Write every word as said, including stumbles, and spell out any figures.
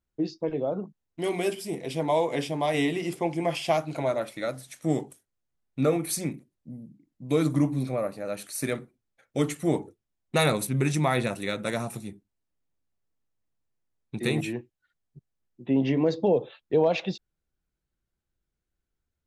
Isso, tá ligado? Meu medo, tipo assim, é chamar, é chamar ele e ficar um clima chato no camarote, tá ligado? Tipo, não, tipo assim, dois grupos no camarote, tá ligado? Acho que seria. Ou tipo, não, não, você beberam demais já, tá ligado? Da garrafa aqui. Entende? Entendi. Entendi. Mas, pô, eu acho que